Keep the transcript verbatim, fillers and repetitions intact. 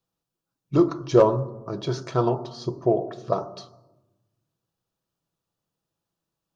Look, John, I just cannot support that.